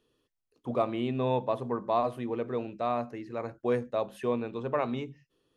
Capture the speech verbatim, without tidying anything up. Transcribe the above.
tu camino paso por paso y vos le preguntás, te dice la respuesta, opciones. Entonces, para mí